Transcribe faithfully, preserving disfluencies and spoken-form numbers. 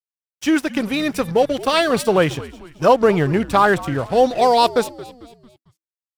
Choose the convenience of mobile tire installation. They'll bring your new tires to your home or office